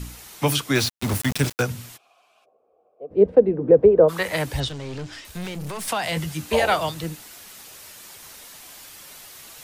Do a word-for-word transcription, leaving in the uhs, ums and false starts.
Hvorfor skulle jeg se på flytilstand? Et, fordi du bliver bedt om det af personalet. Men hvorfor er det, de beder dig om det?